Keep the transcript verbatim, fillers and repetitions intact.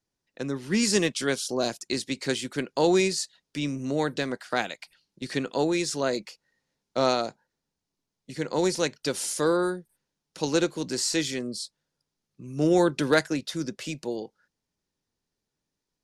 And the reason it drifts left is because you can always be more democratic. You can always like, uh, you can always like defer political decisions more directly to the people